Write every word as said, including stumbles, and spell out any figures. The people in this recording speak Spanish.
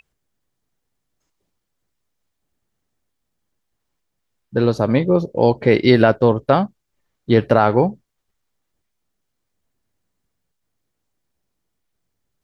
De los amigos, ok. ¿Y la torta? ¿Y el trago?